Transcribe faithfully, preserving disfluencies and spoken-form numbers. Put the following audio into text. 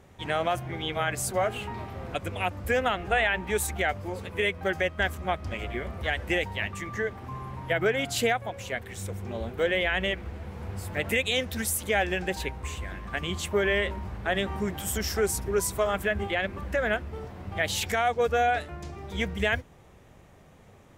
İnanılmaz bir mimarisi var. Adım attığın anda yani diyorsun ki ya bu direkt böyle Batman filmi aklına geliyor. Yani direkt yani çünkü ya böyle hiç şey yapmamış yani Christopher Nolan. Böyle yani, yani direkt en turistik yerlerinde çekmiş yani. Hani hiç böyle hani kuytusu şurası burası falan filan değil. Yani muhtemelen yani Chicago'da iyi bilen